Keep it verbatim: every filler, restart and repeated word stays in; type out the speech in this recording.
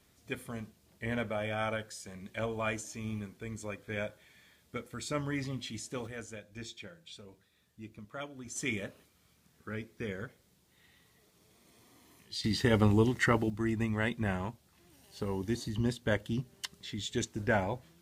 different antibiotics and L-lysine and things like that, but for some reason she still has that discharge. So you can probably see it right there. She's having a little trouble breathing right now. So this is Miss Becky. She's just a doll.